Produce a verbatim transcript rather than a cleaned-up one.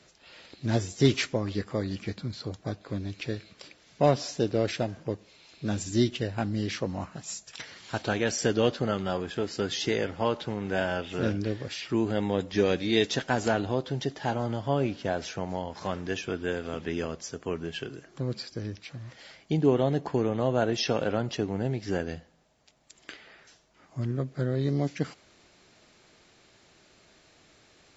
نزدیک با یکایکتون صحبت کنه که با صداشم خب نزدیک همه شما هست. حتی اگر صداتون هم نباشه استاد، شعرهاتون در روح ما جاریه، چه غزلهاتون، چه ترانه هایی که از شما خوانده شده و به یاد سپرده شده. درست دارید شما. این دوران کرونا برای شاعران چگونه میگذره؟ حالا برای ما که